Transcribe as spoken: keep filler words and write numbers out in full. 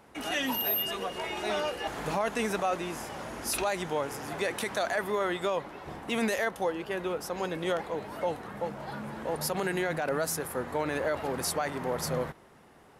Thank you. Thank you so much. Thank you. The hard things about these swaggy boards is you get kicked out everywhere you go. Even the airport, you can't do it. Someone in New York, oh, oh, oh, oh, someone in New York got arrested for going to the airport with a swaggy board, so